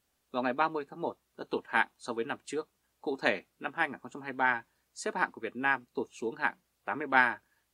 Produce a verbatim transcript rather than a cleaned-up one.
vào ngày ba mươi tháng một đã tụt hạng so với năm trước. Cụ thể, năm hai nghìn không trăm hai mươi ba, xếp hạng của Việt Nam tụt xuống hạng tám mươi ba,